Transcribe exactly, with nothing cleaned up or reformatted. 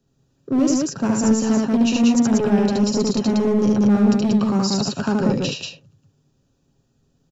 Risk classes have insurance underwriting to determine the amount and cost of coverage.